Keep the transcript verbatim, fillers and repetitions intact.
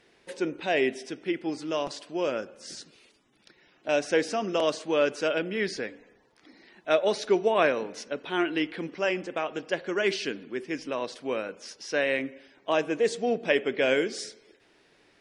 Often paid to people's last words. Uh, so some last words are amusing. Uh, Oscar Wilde apparently complained about the decoration with his last words, saying, "Either this wallpaper goes,